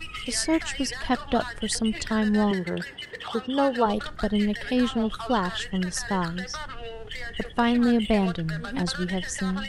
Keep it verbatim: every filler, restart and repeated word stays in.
The search was kept up for some time longer, with no light but an occasional flash from the skies, but finally abandoned, as we have seen.